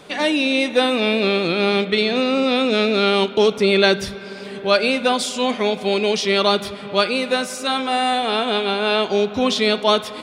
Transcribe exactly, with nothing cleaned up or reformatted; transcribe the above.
أي ذنب قتلت وإذا الصحف نشرت وإذا السماء كشطت